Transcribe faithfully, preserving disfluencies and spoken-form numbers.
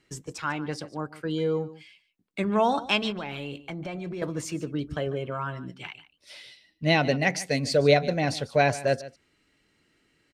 the time doesn't work for you, enroll anyway, and then you'll be able to see the replay later on in the day. Now, the next thing, so we have the masterclass. That's